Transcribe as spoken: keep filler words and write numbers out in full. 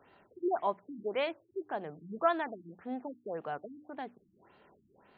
신뢰 업체들의 수익과는 무관하다는 분석 결과가 쏟아집니다.